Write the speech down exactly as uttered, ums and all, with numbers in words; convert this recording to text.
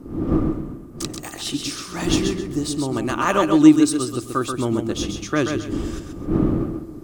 She treasured this moment. Now, I don't believe this was the first moment that she treasured.